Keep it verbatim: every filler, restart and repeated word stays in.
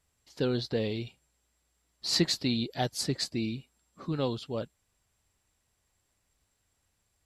Thursday, sixty at sixty, who knows what.